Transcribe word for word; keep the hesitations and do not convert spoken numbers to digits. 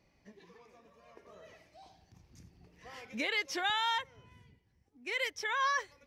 Get it, Tron! Get it, Tron!